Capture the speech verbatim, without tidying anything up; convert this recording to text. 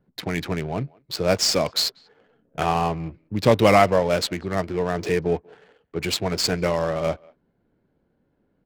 twenty twenty-one. So that sucks. Um, we talked about Ivar last week. We don't have to go around table, but just want to send our uh,